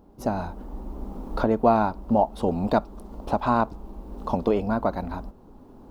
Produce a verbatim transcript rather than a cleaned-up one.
จะเขาเรียกว่าเหมาะสมกับสภาพของตัวเองมากกว่ากันครับ